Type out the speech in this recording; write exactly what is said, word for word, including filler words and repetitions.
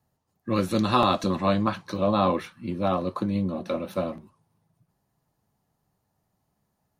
Roedd fy nhad yn rhoi macla lawr i ddal y cwningod ar y fferm.